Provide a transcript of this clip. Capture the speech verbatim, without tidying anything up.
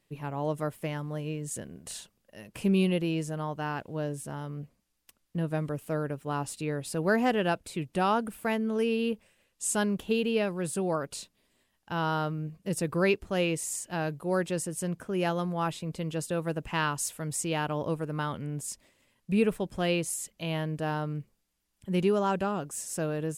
we had all of our families and uh, communities and all that was um, November third of last year. So we're headed up to dog-friendly Suncadia Resort. Um, it's a great place, uh, gorgeous. It's in Cle Elum, Washington, just over the pass from Seattle, over the mountains. Beautiful place, and um, they do allow dogs, so it is